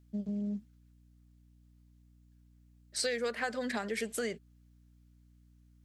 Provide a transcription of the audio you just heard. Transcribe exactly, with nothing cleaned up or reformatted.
嗯，所以说他通常就是自己